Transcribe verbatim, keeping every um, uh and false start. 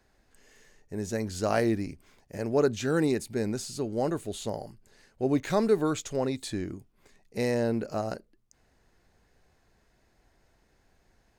and his anxiety. And what a journey it's been. This is a wonderful psalm. Well, we come to verse twenty-two, and uh,